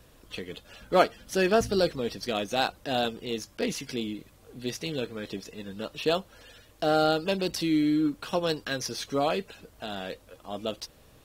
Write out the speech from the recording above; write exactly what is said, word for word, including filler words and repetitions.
triggered. Right, so that's for locomotives, guys. That um, is basically the steam locomotives in a nutshell. Uh, remember to comment and subscribe. Uh, I'd love to